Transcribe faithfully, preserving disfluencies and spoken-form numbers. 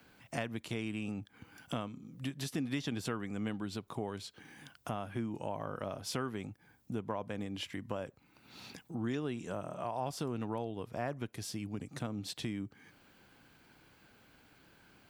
advocating, um, just in addition to serving the members, of course, uh, who are uh, serving the broadband industry, but really uh, also in the role of advocacy when it comes to